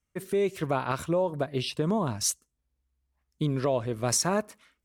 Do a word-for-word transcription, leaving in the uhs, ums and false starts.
فکر و اخلاق و اجتماع است. این راه وسط